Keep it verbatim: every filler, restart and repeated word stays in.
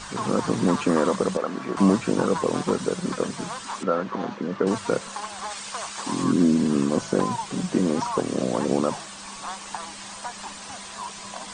Eso es mucho dinero, pero para mí sí es mucho dinero para un Red Dead, entonces claramente me tiene que gustar. Y no sé, ¿tienes como alguna